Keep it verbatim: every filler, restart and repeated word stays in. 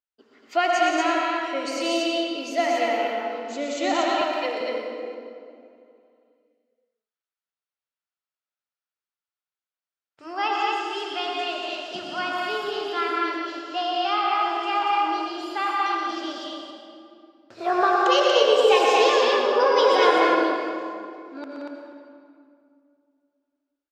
Fatima, Hussein et Zahira. Je joue avec eux. Moi, je suis Bédé et voici mes amis, Léa, Roudia, Mélissa et Gigi. Je m'appelle Mélissa, j'aime beaucoup mes amis.